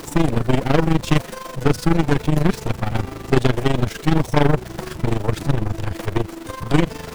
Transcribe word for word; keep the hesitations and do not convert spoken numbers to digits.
سی لږی اورئ چې د څو نیګټیو ویرس لپاره د جګړې له ښکېلو خواوو خپلې غوښتنې مطرح کوي. دوی